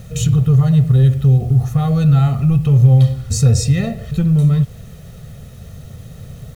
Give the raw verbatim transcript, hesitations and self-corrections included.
przygotowanie projektu uchwały na lutową sesję. W tym momencie